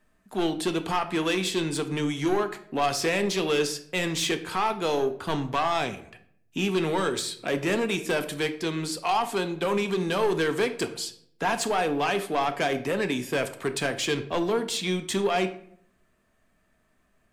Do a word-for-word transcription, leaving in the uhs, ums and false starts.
equal to the populations of New York, Los Angeles, and Chicago combined. Even worse, identity theft victims often don't even know they're victims. That's why LifeLock Identity Theft Protection alerts you to identity